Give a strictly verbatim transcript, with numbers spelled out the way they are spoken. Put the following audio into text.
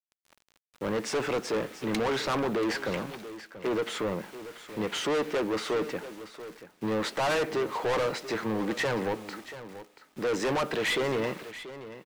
Хванете в ръце, не може само да искаме и да псуваме. Не псувайте, а гласувайте. Не оставяйте хора с технологичен вод да вземат решение